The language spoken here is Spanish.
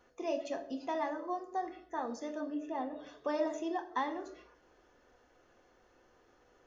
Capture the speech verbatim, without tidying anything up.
estrecho instalado junto al cauce domiciliario por el asilo a los